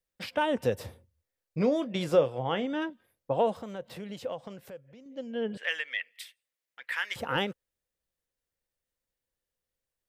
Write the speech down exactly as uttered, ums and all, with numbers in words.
gestaltet. Nun, diese Räume brauchen natürlich auch ein verbindendes Element. Man kann nicht einfach